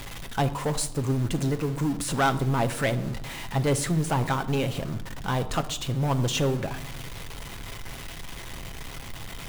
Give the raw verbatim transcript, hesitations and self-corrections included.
I crossed the room to the little group surrounding my friend, and as soon as I got near him, I touched him on the shoulder.